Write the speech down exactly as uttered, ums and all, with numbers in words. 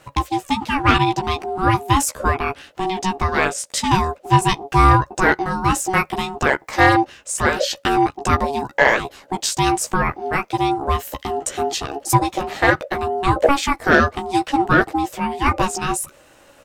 If you think you're ready to make more this quarter than you did the last two, visit go.melissmarketing.com slash MWI, which stands for Marketing with Intention, so we can hop on a no-pressure call and you can walk me through your business